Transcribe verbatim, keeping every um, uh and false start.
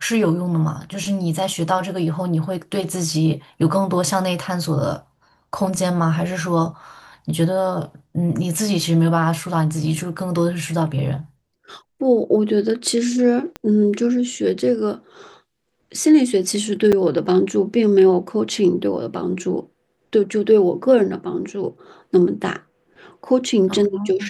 是有用的嘛？就是你在学到这个以后，你会对自己有更多向内探索的空间吗？还是说你觉得嗯你自己其实没有办法疏导你自己，就是更多的是疏导别人？不，我觉得其实，嗯，就是学这个心理学，其实对于我的帮助，并没有 coaching 对我的帮助，对，就对我个人的帮助那么大。coaching 真的就